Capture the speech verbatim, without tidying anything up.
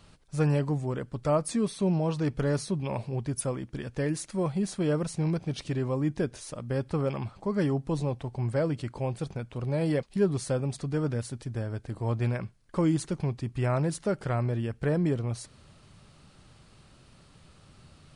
Za njegovu reputaciju su možda i presudno uticali prijateljstvo i svojevrsni umetnički rivalitet sa Beethovenom, koga je upoznao tokom velike koncertne turneje hiljadu sedamsto devedeset devete. godine. Kao istaknuti pijanista, Kramer je premirno